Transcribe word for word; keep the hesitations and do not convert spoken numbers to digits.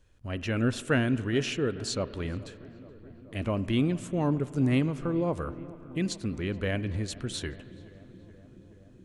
My generous friend reassured the suppliant, and on being informed of the name of her lover, instantly abandoned his pursuit.